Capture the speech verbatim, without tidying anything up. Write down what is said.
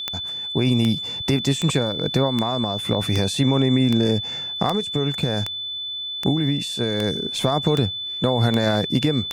uenig i. Det, det synes jeg, det var meget, meget fluffy her. Simon Emil øh, Ammitzbøll kan muligvis øh, svare på det, når han er igennem.